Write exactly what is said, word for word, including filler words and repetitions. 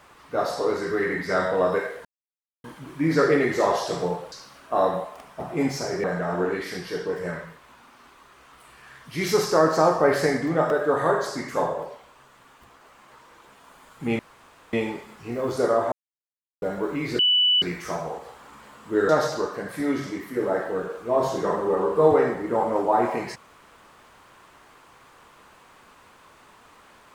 Gospel is a great example of it. These are inexhaustible of insight in our relationship with Him. Jesus starts out by saying, do not let your hearts be troubled. Meaning, He knows that our hearts and we're easily troubled. We're just, we're confused, we feel like we're lost, we don't know where we're going, we don't know why things